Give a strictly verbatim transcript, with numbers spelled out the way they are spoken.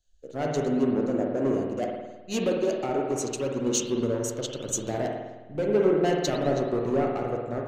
ರಾಜ್ಯದಲ್ಲಿ ಮೊದಲ ಮನೆಯಾಗಿದೆ. ಈ ಬಗ್ಗೆ ಆರೋಗ್ಯ ಸಚಿವ ದಿನೇಶ್ ಗುಂಡೂರಾವ್ ಸ್ಪಷ್ಟಪಡಿಸಿದ್ದಾರೆ. ಬೆಂಗಳೂರಿನ ಚಾಮರಾಜಪೇಟೆಯ ಅರವತ್ನಾಲ್ಕು